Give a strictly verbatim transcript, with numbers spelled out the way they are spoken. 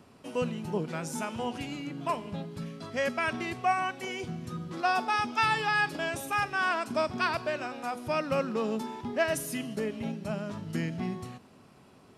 Bolingo na zamorimo ebandi boni lobaka yo mesana kokabelanga fololo esimbelinga meli